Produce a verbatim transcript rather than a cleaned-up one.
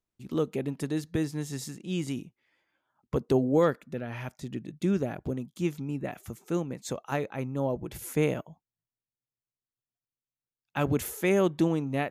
look, get into this business. This is easy. But the work that I have to do to do that wouldn't give me that fulfillment. So I, I know I would fail. I would fail doing that